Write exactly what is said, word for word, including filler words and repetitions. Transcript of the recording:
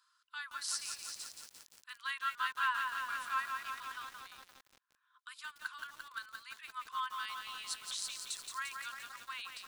I was seized and laid on my back where five people held me. A young colored woman leaping upon my knees which seemed to break under the weight.